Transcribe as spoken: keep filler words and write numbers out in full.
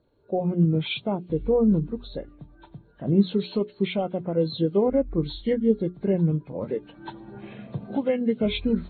kohën më shtatë tetor në Bruksel. Ka nisur sot fushata parazgjedhore për zgjedhjet e tre nëntorit. Kuvendi ka shtyr